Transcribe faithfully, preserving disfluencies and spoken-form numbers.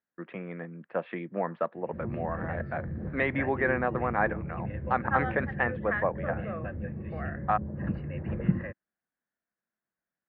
routine until she warms up a little bit more. I, I, maybe we'll get another one. I don't know. I'm I'm content with what we have. Uh,